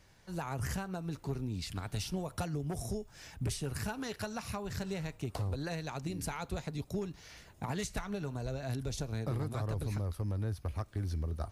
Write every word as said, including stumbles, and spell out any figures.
طلع رخامه من الكورنيش، معناتها شنو قال له مخه باش رخامه يقلعها ويخليها هكاك. بالله العظيم ساعات واحد يقول علاش تعمل لهم هالبشر هذول؟ الردع فما فما ناس بالحق يلزم الردع.